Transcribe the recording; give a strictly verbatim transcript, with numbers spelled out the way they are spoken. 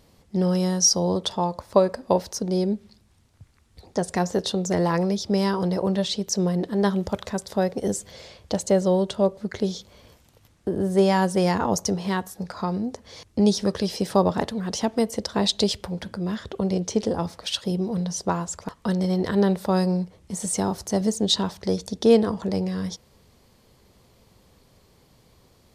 neue Soul Talk Folge aufzunehmen. Das gab es jetzt schon sehr lange nicht mehr und der Unterschied zu meinen anderen Podcast-Folgen ist, dass der Soul Talk wirklich sehr, sehr aus dem Herzen kommt, nicht wirklich viel Vorbereitung hat. Ich habe mir jetzt hier drei Stichpunkte gemacht und den Titel aufgeschrieben und das war's. Und in den anderen Folgen ist es ja oft sehr wissenschaftlich, die gehen auch länger.